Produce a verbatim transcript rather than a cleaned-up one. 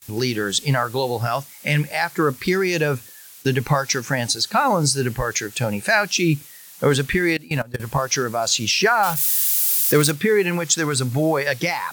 leaders in our global health. And after a period of the departure of Francis Collins, the departure of Tony Fauci, there was a period, you know, the departure of Ashish Jha, there was a period in which there was a void, a gap